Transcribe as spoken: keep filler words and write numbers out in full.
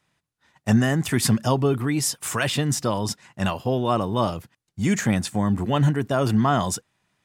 And then, through some elbow grease, fresh installs, and a whole lot of love, you transformed one hundred thousand miles